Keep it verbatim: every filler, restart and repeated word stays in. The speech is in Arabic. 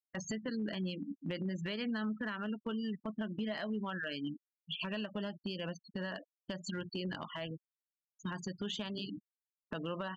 حسيت يعني بالنسبه لي ان انا ممكن اعمله كل فتره كبيره قوي مره، يعني مش حاجه اللي اكلها كتير، بس كده تست روتين او حاجه. ما حسيتوش يعني تجربه